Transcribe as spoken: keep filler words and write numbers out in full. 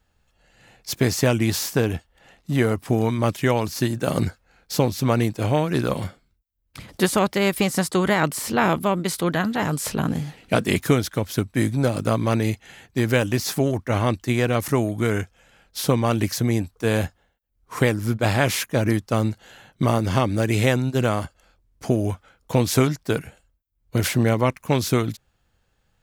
specialister gör på materialsidan, sånt som man inte har idag. Du sa att det finns en stor rädsla. Vad består den rädslan i? Ja, det är kunskapsuppbyggnad. Man är, det är väldigt svårt att hantera frågor som man liksom inte själv behärskar, utan man hamnar i händerna på konsulter. Och eftersom jag har varit konsult